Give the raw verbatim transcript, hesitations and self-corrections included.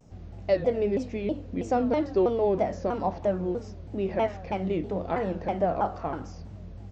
At the ministry, we sometimes don't know that some of the rules we have can lead to unintended outcomes.